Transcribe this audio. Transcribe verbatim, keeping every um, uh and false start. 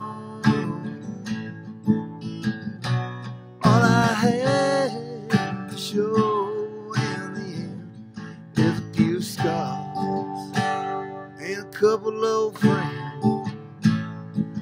All I had to show in the end is a few scars and a couple old friends.